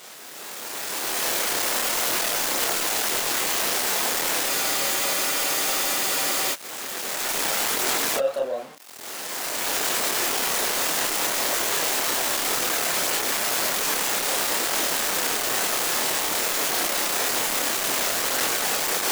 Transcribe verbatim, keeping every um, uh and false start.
طبعا